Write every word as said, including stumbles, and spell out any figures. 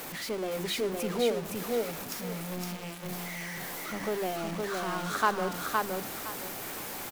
של איזשהו טיהור, טיהור. קודם כל, הערכה מאוד, הערכה מאוד.